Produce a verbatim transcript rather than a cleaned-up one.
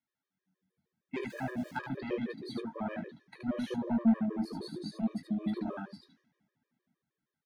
If and data is required, commercial or non-resources need to be utilized.